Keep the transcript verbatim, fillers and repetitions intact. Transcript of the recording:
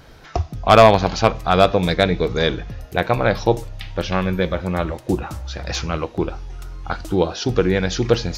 Ahora vamos a pasar a datos mecánicos de él. La cámara de Hop personalmente me parece una locura, o sea, es una locura. Actúa súper bien, es súper sen